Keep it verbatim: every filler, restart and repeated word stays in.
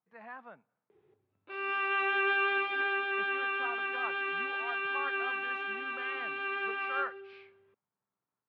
to heaven. If you're a child of God, you are part of this new man, the church.